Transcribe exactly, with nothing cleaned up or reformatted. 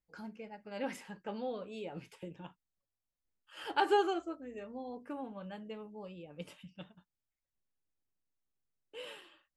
関係なくなりました。なんかもういいやみたいな。あ、そうそうそうですよ。もう雲も何でももういいやみたいな。